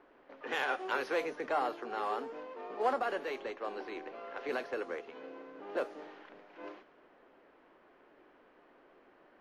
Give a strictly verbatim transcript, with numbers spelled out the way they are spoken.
Yeah, I'm smoking cigars from now on. What about a date later on this evening? I feel like celebrating. Look,